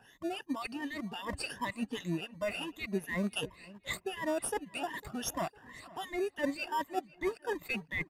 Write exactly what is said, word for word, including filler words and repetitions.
نے ماڈیولر باورچی خانے کے لیے بڑھئی کے ڈیزائن کے اختیارات سے بے حد خوش تھا اور میری ترجیحات میں بالکل فٹ بیٹھتا